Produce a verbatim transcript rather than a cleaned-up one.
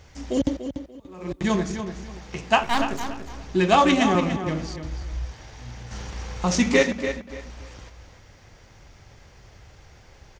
las religiones, está antes, le da origen a las religiones. Así que